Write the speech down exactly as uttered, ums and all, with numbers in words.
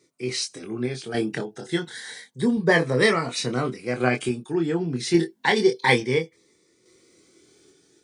este lunes la incautación de un verdadero arsenal de guerra que incluye un misil aire-aire